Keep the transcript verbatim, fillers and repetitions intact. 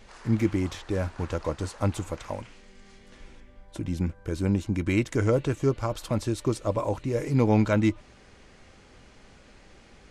im Gebet der Muttergottes anzuvertrauen. Zu diesem persönlichen Gebet gehörte für Papst Franziskus aber auch die Erinnerung an die